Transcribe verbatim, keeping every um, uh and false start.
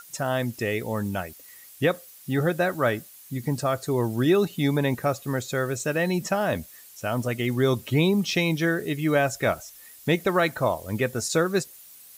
time, day, or night. Yep, you heard that right. You can talk to a real human in customer service at any time. Sounds like a real game changer if you ask us. Make the right call and get the service